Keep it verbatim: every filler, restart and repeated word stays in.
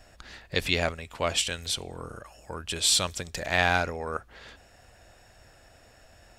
if you have any questions or or just something to add or